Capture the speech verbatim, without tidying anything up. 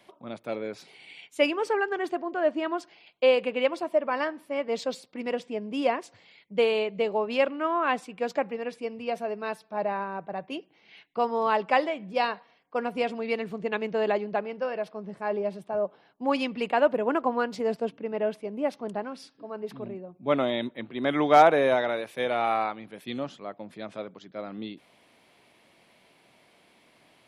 Buenas tardes. Seguimos hablando en este punto, decíamos eh, que queríamos hacer balance de esos primeros cien días de, de gobierno, así que, Óscar, primeros cien días además para, para ti. Como alcalde ya conocías muy bien el funcionamiento del ayuntamiento, eras concejal y has estado muy implicado, pero bueno, ¿cómo han sido estos primeros cien días? Cuéntanos, ¿cómo han discurrido? Bueno, en, en primer lugar, eh, agradecer a mis vecinos la confianza depositada en mí